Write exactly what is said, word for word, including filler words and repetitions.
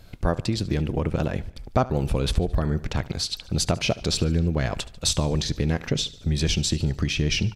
Depravities of the underworld of L A. Babylon follows four primary protagonists, an established actor slowly on the way out, a star wanting to be an actress, a musician seeking appreciation,